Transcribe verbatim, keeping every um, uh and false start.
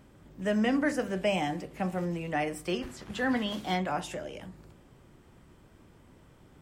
The members of the band come from the United States, Germany, and Australia.